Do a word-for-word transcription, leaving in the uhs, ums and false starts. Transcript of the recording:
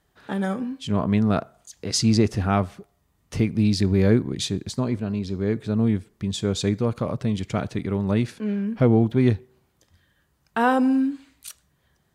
I know. Do you know what I mean? Like, it's easy to have, take the easy way out, which is, it's not even an easy way out, because I know you've been suicidal a couple of times. You've tried to take your own life. Mm. How old were you? Um,